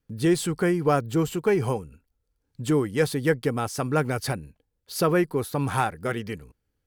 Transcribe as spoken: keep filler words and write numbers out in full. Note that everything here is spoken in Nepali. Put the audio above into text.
जेसुकै वा जोसुकै होऊन्, जो यस यज्ञमा संलग्न छन्, सबैको संहार गरिदिनू।